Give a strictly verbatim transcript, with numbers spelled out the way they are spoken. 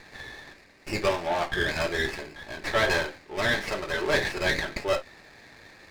T-Bone Walker and others, and, and try to learn some of their licks that I can play.